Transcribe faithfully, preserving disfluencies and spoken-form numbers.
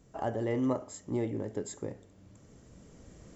are the landmarks near United Square?